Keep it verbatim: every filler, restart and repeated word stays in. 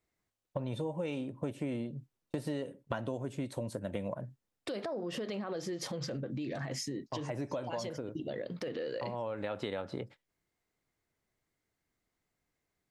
哦，你说会会去，就是蛮多会去冲绳那边玩。对，但我不确定他们是冲绳本地人还是就是、哦、还是观光客日本人。对对对。哦，了解了解。